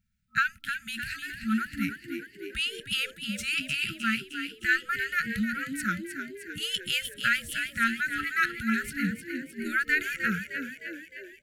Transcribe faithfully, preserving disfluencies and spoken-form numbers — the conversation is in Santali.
ᱟᱢ ᱠᱤ ᱢᱮᱜᱷᱟᱞᱚᱭ ᱦᱚᱱᱚᱛ ᱨᱮ ᱯᱤ ᱮᱢ ᱡᱮ ᱮ ᱳᱣᱟᱭ ᱛᱟᱞᱢᱟ ᱨᱮᱱᱟᱜ ᱫᱷᱚᱨᱚᱱ ᱥᱟᱶ ᱤ ᱮᱥ ᱟᱭ ᱥᱤ ᱛᱟᱞᱢᱟ ᱠᱚᱨᱮᱱᱟᱜ ᱛᱚᱞᱟᱥ ᱨᱮ ᱜᱚᱲᱚ ᱫᱟᱲᱮᱭᱟᱜᱼᱟ?